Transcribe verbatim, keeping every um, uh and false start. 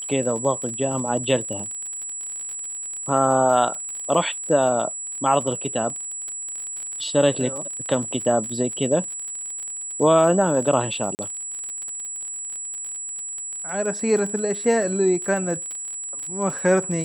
كذا وضغط الجامعة أجلتها. فرحت معرض الكتاب، اشتريت لي أيوة. كم كتاب زي كذا ونعم أقراها إن شاء الله. على سيرة الأشياء اللي كانت مؤخرتني